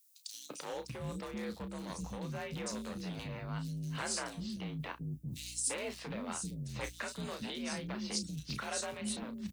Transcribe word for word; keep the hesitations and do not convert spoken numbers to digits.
東京ということも好材料と地平は判断していた。レースではせっかくの ジーアイ 馬し力試しの